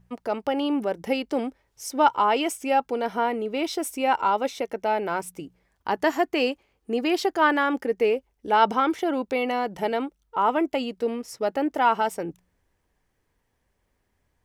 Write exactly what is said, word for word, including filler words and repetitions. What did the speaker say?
कम्पनीं वर्धयितुं स्व आयस्य पुनः निवेशस्य आवश्यकता नास्ति, अतः ते निवेशकानां कृते लाभांशरूपेण धनम् आवंटयितुं स्वतन्त्राः सन्ति।